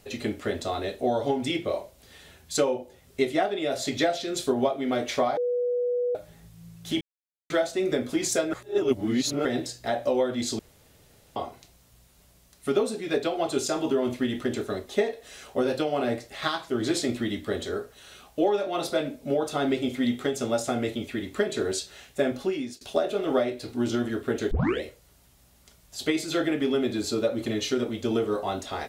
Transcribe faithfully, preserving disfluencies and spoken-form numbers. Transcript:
that you can print on it, or Home Depot. So if you have any uh, suggestions for what we might try, keep it interesting, then please send them print at O R D solutions dot com. For those of you that don't want to assemble their own three D printer from a kit, or that don't want to hack their existing three D printer, or that want to spend more time making three D prints and less time making three D printers, then please pledge on the right to reserve your printer today. Spaces are going to be limited so that we can ensure that we deliver on time.